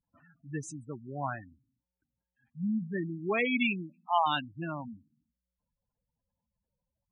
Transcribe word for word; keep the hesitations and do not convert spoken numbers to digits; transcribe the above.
This is the one. You've been waiting on him.